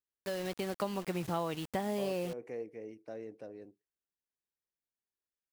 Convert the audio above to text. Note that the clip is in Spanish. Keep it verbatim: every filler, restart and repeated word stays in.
Lo voy metiendo como que mi favorita Ok, de... ok, ok, está bien, está bien.